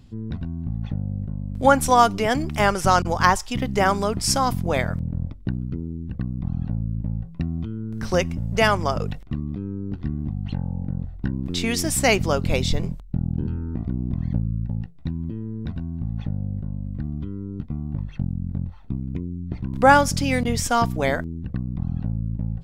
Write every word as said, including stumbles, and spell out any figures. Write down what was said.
Once logged in, Amazon will ask you to download software. Click Download. Choose a save location. Browse to your new software